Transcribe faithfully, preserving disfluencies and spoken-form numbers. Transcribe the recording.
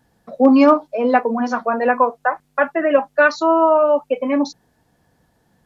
junio en la comuna de San Juan de la Costa. Parte de los casos que tenemos